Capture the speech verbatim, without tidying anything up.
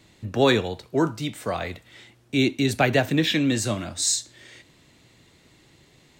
boiled or deep fried, it is by definition mizonos.